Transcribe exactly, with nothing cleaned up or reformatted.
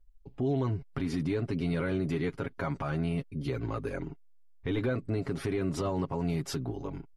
Пулман – президент и генеральный директор компании «Генмодем». Элегантный конференц-зал наполняется гулом.